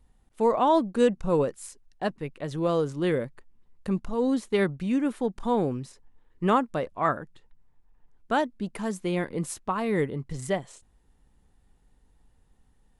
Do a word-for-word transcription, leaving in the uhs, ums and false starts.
For all good poets, epic as well as lyric, compose their beautiful poems not by art, but because they are inspired and possessed.